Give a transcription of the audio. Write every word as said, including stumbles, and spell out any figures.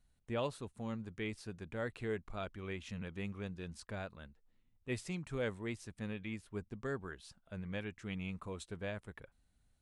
They also formed the base of the dark-haired population of England and Scotland. They seem to have race affinities with the Berbers on the Mediterranean coast of Africa.